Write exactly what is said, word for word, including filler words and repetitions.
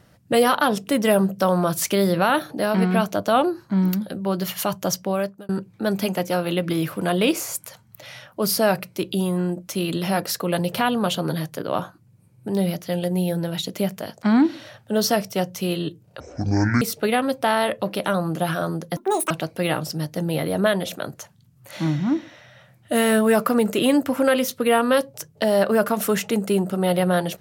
Men jag har alltid drömt om att skriva. Det har mm. vi pratat om. Mm. Både författarspåret men, men tänkte att jag ville bli journalist. Och sökte in till högskolan i Kalmar som den hette då. Nu heter den Linnéuniversitetet. Mm. Men då sökte jag till journalistprogrammet där. Och i andra hand ett startat program som heter Media Management. Mm. Uh, och jag kom inte in på journalistprogrammet. Uh, och jag kom först inte in på Media Management.